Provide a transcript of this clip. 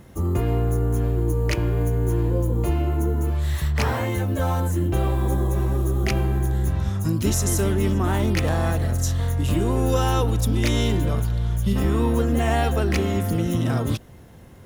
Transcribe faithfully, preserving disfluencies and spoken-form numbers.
I am not alone. This is a reminder that you are with me, Lord. You will never leave me. I will